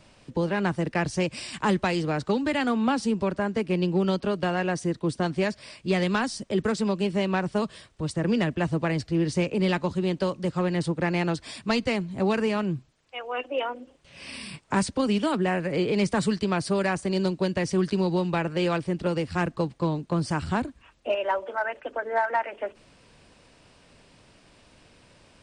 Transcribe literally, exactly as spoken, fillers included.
podrán acercarse al País Vasco. Un verano más importante que ningún otro, dadas las circunstancias, y además el próximo quince de marzo pues termina el plazo para inscribirse en el acogimiento de jóvenes ucranianos. Maite, eguerdión. Eguerdión. ¿Has podido hablar en estas últimas horas, teniendo en cuenta ese último bombardeo al centro de Kharkov, con, con Sahar? Eh, la última vez que he podido hablar es